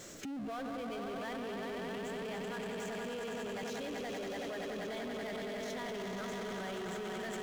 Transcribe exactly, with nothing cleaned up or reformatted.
Più volte nelle varie interviste ha fatto sapere che la scelta della quattrocento di lasciare il nostro paese